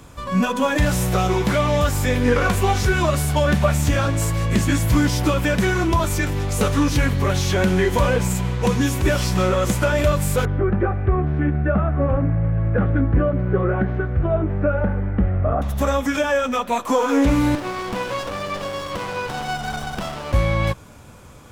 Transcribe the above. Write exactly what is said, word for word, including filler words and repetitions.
На дворе старуха осень разложила свой пасьянс из листвы, что ветер носит, закружив прощальный вальс. Он неспешно расстается, чуть коснувшийся окон, с каждым днем все раньше солнца, отправляя на покой.